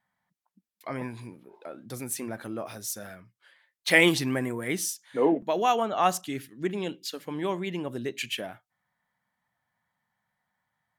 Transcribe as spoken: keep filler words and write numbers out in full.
I mean, it doesn't seem like a lot has um, changed in many ways. No. But what I want to ask you, if reading your, so from your reading of the literature,